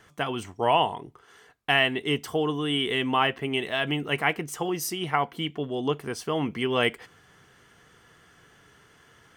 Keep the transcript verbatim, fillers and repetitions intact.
that was wrong. And it totally, in my opinion, I mean, like, I could totally see how people will look at this film and be like,